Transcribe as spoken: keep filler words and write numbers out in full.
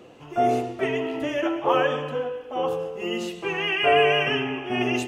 Ich bin der Alte, ach, ich bin, ich